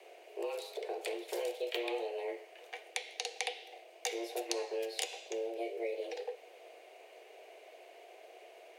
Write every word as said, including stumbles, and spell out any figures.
Most companies try to keep them all in there. And that's what happens when you get greedy.